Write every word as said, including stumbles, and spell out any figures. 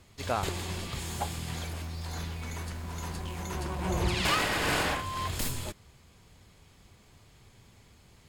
Fica.